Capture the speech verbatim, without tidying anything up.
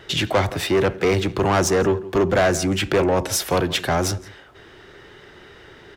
de quarta-feira perde por um a zero para o Brasil de Pelotas fora de casa.